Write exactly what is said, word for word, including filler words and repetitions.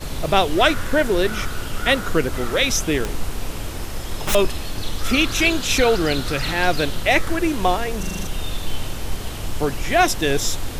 about white privilege and critical race theory. Quote, teaching children to have an equity mind for justice